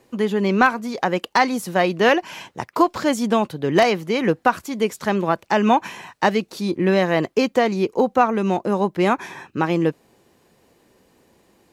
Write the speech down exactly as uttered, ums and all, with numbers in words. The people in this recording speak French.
Déjeuner mardi avec Alice Weidel, la coprésidente de l'A F D, le parti d'extrême droite allemand, avec qui le R N est allié au Parlement européen. Marine Le